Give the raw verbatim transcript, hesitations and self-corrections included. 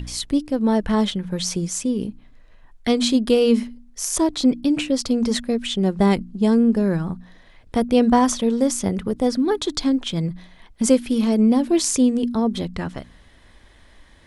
speak of my passion for C C, and she gave such an interesting description of that young girl that the ambassador listened with as much attention as if he had never seen the object of it.